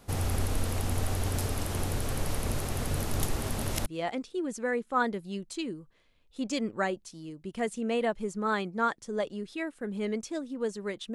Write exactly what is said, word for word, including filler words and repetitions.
And he was very fond of you too. He didn't write to you because he made up his mind not to let you hear from him until he was a rich man.